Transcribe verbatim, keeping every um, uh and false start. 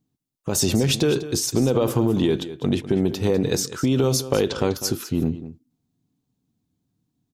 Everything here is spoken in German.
Was ich möchte, ist wunderbar formuliert, und ich bin mit Herrn Esquilos Beitrag zufrieden.